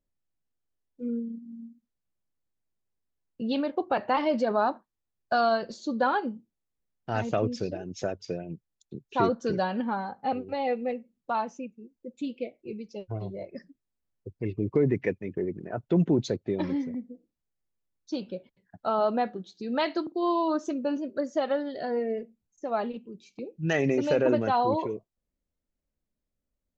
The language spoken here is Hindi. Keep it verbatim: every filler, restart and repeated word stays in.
हम्म, ये मेरे को पता है जवाब। अ, सूडान। हाँ, आई south think so. Sudan, south Sudan. ठीक साउथ ठीक। सूडान, हाँ। अ, मैं मैं पास ही थी तो ठीक है, ये भी चल हाँ, जाएगा। बिल्कुल कोई दिक्कत नहीं, कोई दिक्कत नहीं, अब तुम पूछ सकती हो मुझसे। ठीक है। अ, मैं पूछती हूँ, मैं तुमको सिंपल सिंपल सरल अ, सवाल ही पूछती हूँ। नहीं नहीं, तो मेरे को सरल मत बताओ। पूछो।